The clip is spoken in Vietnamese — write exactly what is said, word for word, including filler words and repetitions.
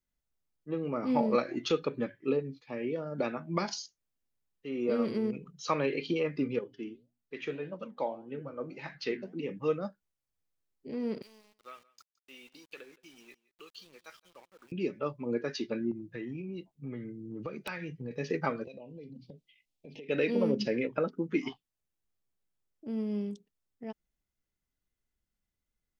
nhưng mà họ Ừ. lại chưa cập nhật lên cái ờ, Đà Nẵng Bus. Thì Ừ. ờm, Ừ. sau này khi em tìm hiểu thì cái chuyến đấy nó vẫn còn, nhưng mà nó bị hạn chế các điểm hơn á. Ừ. Vâng. Thì đi cái đấy thì đôi khi người ta không đón ở đúng điểm đâu, mà người ta chỉ cần nhìn thấy mình vẫy tay thì người ta sẽ vào người ta đón mình. Em thấy cái đấy cũng là một Ừ. trải nghiệm khá là thú vị. Ừ.